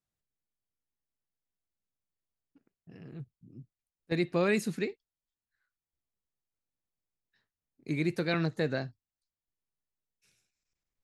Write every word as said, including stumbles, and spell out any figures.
Eh, ¿Eres pobre y sufrí? ¿Y querés tocar unas tetas?